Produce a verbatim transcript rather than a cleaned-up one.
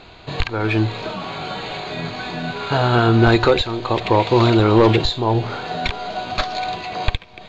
version. Um, the eye cuts aren't cut properly, they're a little bit small.